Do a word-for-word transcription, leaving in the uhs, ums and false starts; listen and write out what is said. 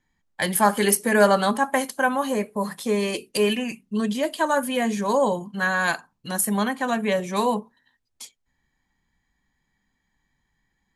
A gente fala que ele esperou ela não estar perto pra morrer, porque ele, no dia que ela viajou, na, na semana que ela viajou,